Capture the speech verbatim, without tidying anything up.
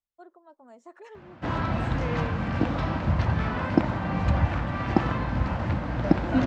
cúrcuma con esa cúrcuma.